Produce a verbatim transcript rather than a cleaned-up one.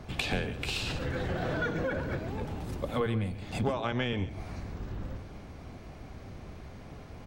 cake. What do you mean? Well, I mean...